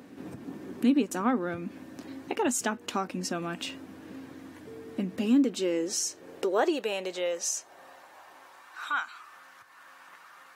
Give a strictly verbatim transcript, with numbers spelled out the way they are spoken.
Maybe it's our room. I gotta stop talking so much. And bandages. Bloody bandages. Huh.